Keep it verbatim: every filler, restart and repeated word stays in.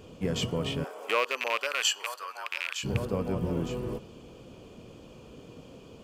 یش باشد. یاد مادرش افتاده بود. افتاده بود